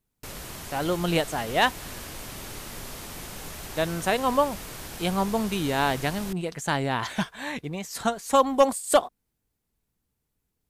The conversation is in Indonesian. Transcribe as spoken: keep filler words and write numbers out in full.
selalu melihat saya, dan saya ngomong, ya ngomong dia, jangan lihat ke saya. Ini so sombong sok